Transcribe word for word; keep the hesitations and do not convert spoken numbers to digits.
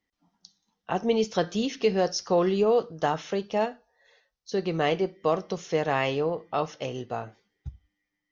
Administrativ gehört Scoglio d'Affrica zur Gemeinde Portoferraio auf Elba.